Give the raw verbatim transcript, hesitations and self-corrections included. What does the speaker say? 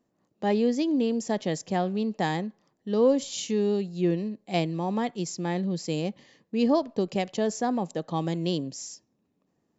by using names such as Kelvin Tan Low Siew Nghee and Mohamed Ismail Hussain we hope to capture some of the common names